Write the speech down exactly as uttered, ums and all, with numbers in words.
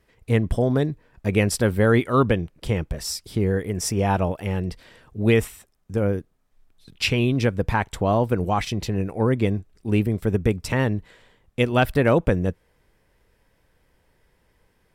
in Pullman against a very urban campus here in Seattle. And with the change of the Pac twelve and Washington and Oregon leaving for the Big Ten, it left it open that